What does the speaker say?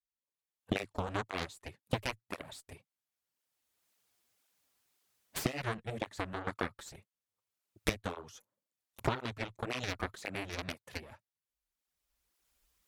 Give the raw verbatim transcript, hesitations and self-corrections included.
Liikkuu nopeasti ja ketterästi. Seeran yhdeksän nolla kaksi. Petous kolme pilkku neljäsataakaksikymmentäneljä metriä.